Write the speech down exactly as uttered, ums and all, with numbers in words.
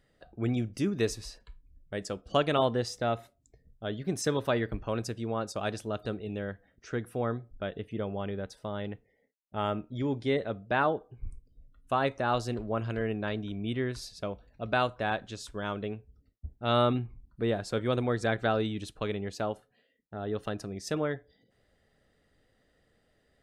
when you do this, right, so plug in all this stuff, uh, you can simplify your components if you want. So I just left them in their trig form, but if you don't want to, that's fine. Um, you will get about five thousand one hundred ninety meters. So about that, just rounding. Um, but yeah, so if you want the more exact value, you just plug it in yourself. Uh, you'll find something similar.